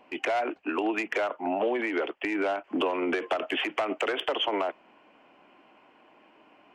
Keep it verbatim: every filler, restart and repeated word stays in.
lúdica, muy divertida, donde participan tres personajes